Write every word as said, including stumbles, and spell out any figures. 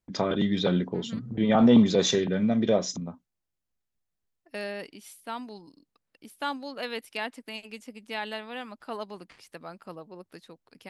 Tarihi güzellik Hı hı. olsun. Dünyanın en güzel şehirlerinden biri aslında. Ee, İstanbul İstanbul evet gerçekten ilgi çekici yerler var ama kalabalık işte ben kalabalık da çok